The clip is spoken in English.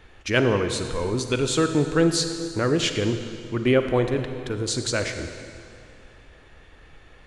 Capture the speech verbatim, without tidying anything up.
generally supposed that a certain Prince Narishkin would be appointed to the succession.